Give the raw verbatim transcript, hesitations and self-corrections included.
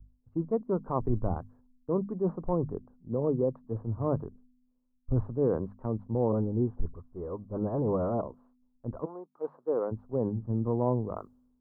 If you get your copy back, don't be disappointed, nor yet disheartened. Perseverance counts more in the newspaper field than anywhere else, and only perseverance wins in the long run.